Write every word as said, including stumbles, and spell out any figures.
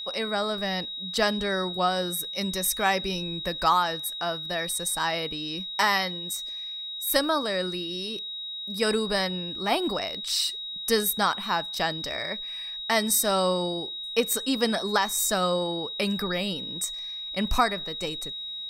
irrelevant gender was in describing the gods of their society. And similarly, Yoruban language does not have gender. And so it's even less so ingrained in part of the day-to-day.